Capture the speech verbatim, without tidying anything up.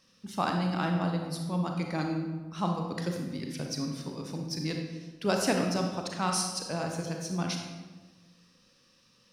Vor allen Dingen einmal in den Supermarkt gegangen, haben wir begriffen, wie Inflation fu funktioniert. Du hast ja in unserem Podcast, äh, als wir das letzte Mal